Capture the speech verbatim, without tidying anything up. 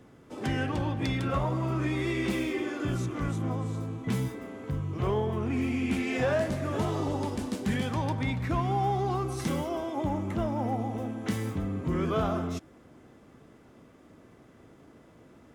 It'll be lonely this Christmas, lonely and cold. It'll be cold, so cold without you.